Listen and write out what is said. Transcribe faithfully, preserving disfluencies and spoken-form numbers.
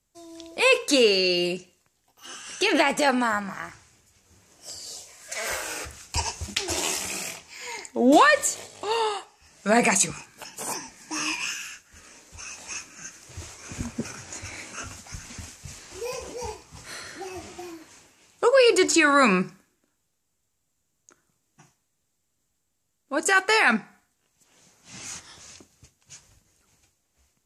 Iki, give that to Mama. What? Oh, I got you. Look what you did to your room. What's out there?